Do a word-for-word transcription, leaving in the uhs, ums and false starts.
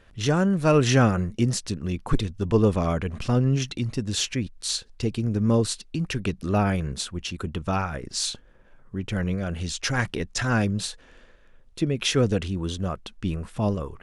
Jean Valjean instantly quitted the boulevard and plunged into the streets, taking the most intricate lines which he could devise, returning on his track at times to make sure that he was not being followed.